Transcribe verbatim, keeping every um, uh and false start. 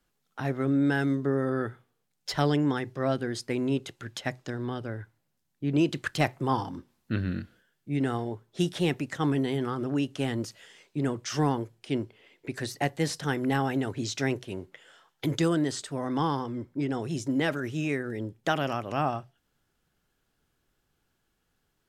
I remember telling my brothers they need to protect their mother. You need to protect mom. Mm-hmm. You know, he can't be coming in on the weekends, you know, drunk. And because at this time, now I know he's drinking and doing this to our mom. You know, he's never here and da-da-da-da-da.